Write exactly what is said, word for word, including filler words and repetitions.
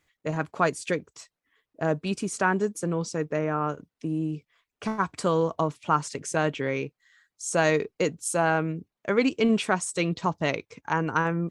They have quite strict uh, beauty standards, and also they are the capital of plastic surgery. So it's um, a really interesting topic, and I'm